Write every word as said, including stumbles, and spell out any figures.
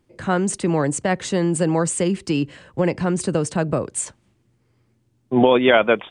it comes to more inspections and more safety when it comes to those tugboats? Well, yeah, that's